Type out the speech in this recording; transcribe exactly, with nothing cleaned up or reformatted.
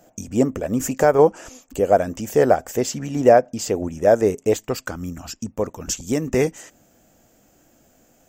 y bien planificado que garantice la accesibilidad y seguridad de estos caminos y, por consiguiente,